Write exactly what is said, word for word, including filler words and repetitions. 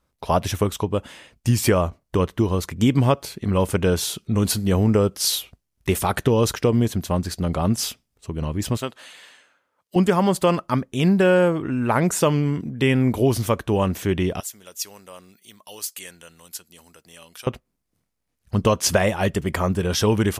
kroatische Volksgruppe, die es ja dort durchaus gegeben hat, im Laufe des neunzehnten Jahrhunderts de facto ausgestorben ist, im zwanzigsten dann ganz, so genau wissen wir es nicht. Und wir haben uns dann am Ende langsam den großen Faktoren für die Assimilation dann im ausgehenden neunzehnten Jahrhundert näher angeschaut. Und dort zwei alte Bekannte der Show, wie die